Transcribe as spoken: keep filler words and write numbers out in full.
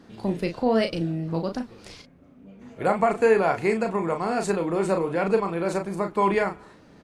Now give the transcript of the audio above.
Confecode en Bogotá. Gran parte de la agenda programada se logró desarrollar de manera satisfactoria